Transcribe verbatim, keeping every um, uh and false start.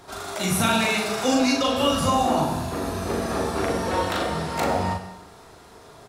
Y sale un lindo pulso.